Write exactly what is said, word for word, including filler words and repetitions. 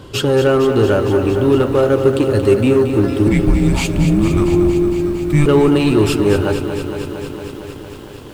شاعرانو د راغونډېدو لپاره پکې ادبي او کلتوري رونې یو شمېر